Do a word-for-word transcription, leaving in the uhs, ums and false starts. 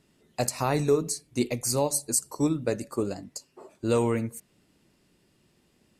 At high loads, the exhaust is cooled by the coolant, lowering fuel economy.